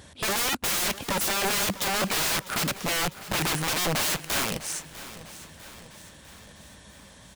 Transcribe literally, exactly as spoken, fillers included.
He went back and saw that Joe Black could play with his little black eyes.